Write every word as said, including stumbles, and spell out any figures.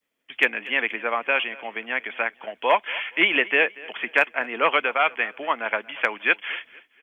canadien avec les avantages et inconvénients que ça comporte. Et il était, pour ces quatre années-là, redevable d'impôts en Arabie saoudite.